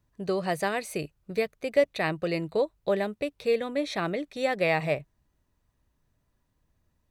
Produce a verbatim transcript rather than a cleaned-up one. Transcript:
दो हजार से व्यक्तिगत ट्रैम्पोलिन को ओलंपिक खेलों में शामिल किया गया है।